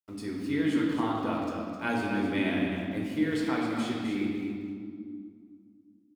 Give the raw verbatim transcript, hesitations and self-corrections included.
To here's your conduct as a new man, and here's how you should be